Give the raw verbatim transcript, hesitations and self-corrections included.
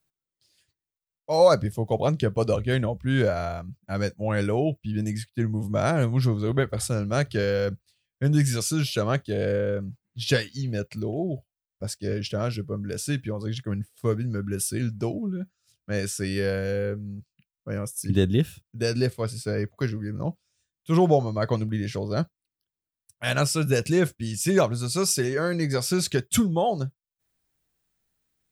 Oh ouais, puis il faut comprendre qu'il n'y a pas d'orgueil non plus à, à mettre moins lourd puis bien exécuter le mouvement. Moi, je vais vous dire bien personnellement que un des exercices justement que j'haïs mettre lourd parce que justement je vais pas me blesser puis on dirait que j'ai comme une phobie de me blesser le dos là. Mais c'est euh, voyons, c'est deadlift. Deadlift, ouais, c'est ça. Et pourquoi j'ai oublié le nom? Toujours au bon moment qu'on oublie les choses, hein? Ah non, c'est ça, deadlift. Puis, tu sais, en plus de ça, c'est un exercice que tout le monde